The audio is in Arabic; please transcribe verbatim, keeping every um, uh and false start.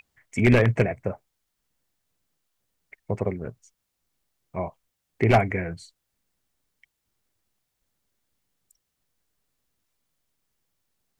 تقيلة، أنت لعبتها الفترة اللي فاتت؟ أه، تقيلة على الجهاز.